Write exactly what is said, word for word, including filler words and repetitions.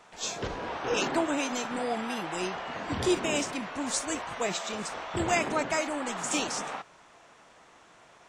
Hey, go ahead and ignore me, Wade. You keep asking Bruce Lee questions, you act like I don't exist.